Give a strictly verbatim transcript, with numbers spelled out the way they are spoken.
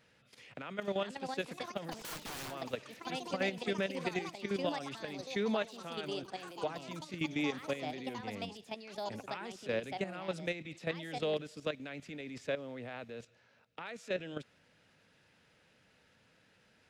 And I remember one specific conversation where I was like, you're playing too many video too long. You're spending too much time watching T V and playing video games. And I said, again, I was maybe ten years old. This was like nineteen eighty-seven when we had this. I said in response,